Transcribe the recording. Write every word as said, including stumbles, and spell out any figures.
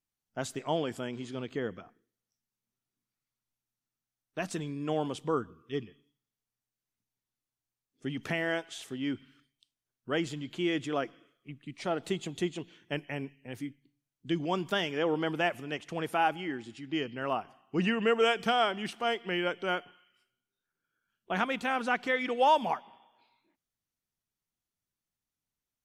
That's the only thing He's going to care about. That's an enormous burden, isn't it? For you parents, for you raising your kids, you're like, you, you try to teach them, teach them, and, and, and if you do one thing, they'll remember that for the next twenty-five years that you did in their life. Well, you remember that time you spanked me that time. Like how many times I carry you to Walmart?